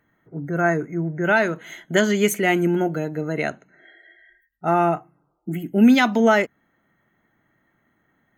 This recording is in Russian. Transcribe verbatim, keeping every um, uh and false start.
убираю и убираю, даже если они многое говорят. А, у меня была